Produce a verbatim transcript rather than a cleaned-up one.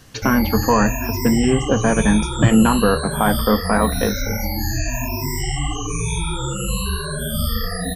Stein's report has been used as evidence in a number of high-profile cases.